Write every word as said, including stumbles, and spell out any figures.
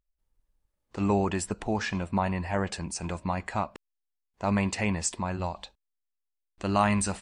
The Lord is the portion of mine inheritance and of my cup. Thou maintainest my lot. The lines are